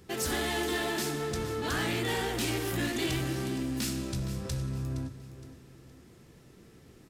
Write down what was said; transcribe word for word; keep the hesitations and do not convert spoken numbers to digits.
Tränen, meine Hilfe für dich.